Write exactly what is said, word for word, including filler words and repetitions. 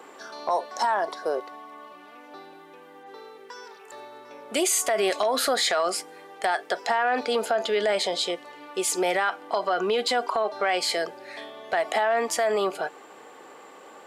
of parenthood. This study also shows that the parent-infant relationship is made up of a mutual cooperation by parents and infant.